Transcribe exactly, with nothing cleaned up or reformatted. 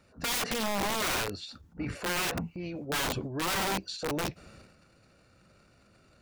thirteen years before he was really selected.